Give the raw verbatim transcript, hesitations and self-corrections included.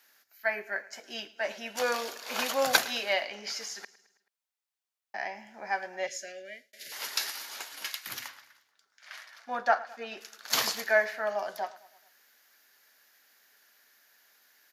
favourite to eat, but he will he will eat it. He's just a... Okay, we're having this, are we? More duck feet, because we go for a lot of duck.